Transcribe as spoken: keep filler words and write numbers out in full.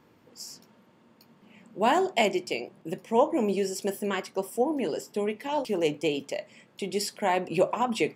While editing, the program uses mathematical formulas to recalculate data to describe your object